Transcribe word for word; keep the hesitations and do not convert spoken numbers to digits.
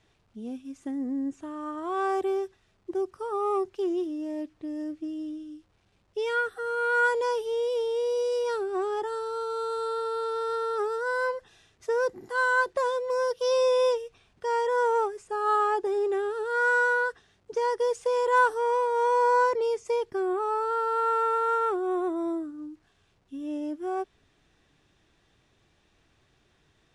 यह संसार दुखों की अटवी, यहाँ नहीं आराम। शुद्धात्म की करो साधना, जग से रहो निष्काम। ये भक्त